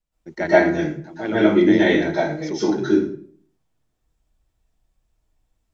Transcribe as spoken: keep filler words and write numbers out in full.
การเงินทำให้เรามีวินัยทางการเงินสูงขึ้น